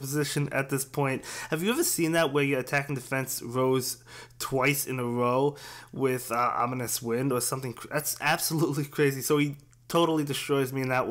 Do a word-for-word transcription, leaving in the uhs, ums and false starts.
position at this point. Have you ever seen that where your attack and defense rose twice in a row with uh, Ominous Wind or something? That's absolutely crazy. So he totally destroys me in that way.